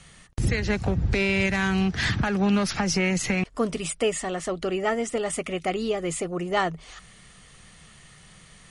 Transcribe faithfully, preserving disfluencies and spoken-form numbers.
Se recuperan, algunos fallecen. Con tristeza, las autoridades de la Secretaría de Seguridad